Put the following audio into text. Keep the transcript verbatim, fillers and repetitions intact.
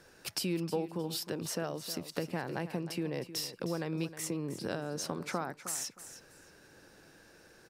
tune vocals themselves if they can. I can tune it when I'm mixing uh, some tracks.